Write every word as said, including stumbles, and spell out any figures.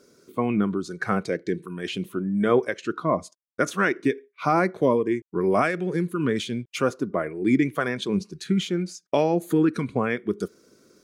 phone numbers and contact information for no extra cost. That's right. Get high-quality, reliable information trusted by leading financial institutions, all fully compliant with the